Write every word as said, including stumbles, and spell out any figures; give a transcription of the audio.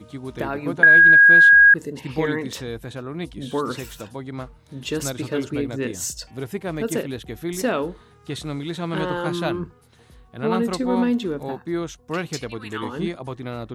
Αιτιότερα έγινε χθες στην πόλη της Θεσσαλονίκης στις έξι το απόγευμα στην Αριστοτέλους Μεγνατία. Βρεθήκαμε εκεί φίλες και φίλοι και συνομιλήσαμε um, με τον Χασάν, έναν άνθρωπο ο οποίος προέρχεται από την περιοχή, από την Ανατολή